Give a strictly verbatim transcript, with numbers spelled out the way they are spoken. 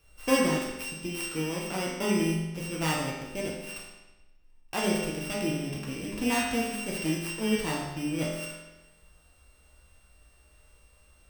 So that these schools are only if evaluated to finish. Others take a secondary degree and can ask their assistants or retire from the list.